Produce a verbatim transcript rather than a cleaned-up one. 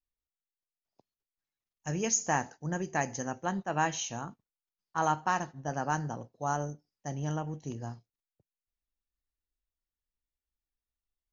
Havia estat un habitatge de planta baixa, a la part de davant del qual tenien la botiga.